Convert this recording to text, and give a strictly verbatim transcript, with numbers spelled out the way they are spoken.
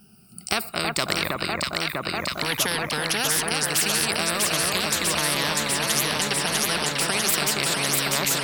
F O W. Richard Burgess is the C E O of A two I M, which is the independent label trade association in the U S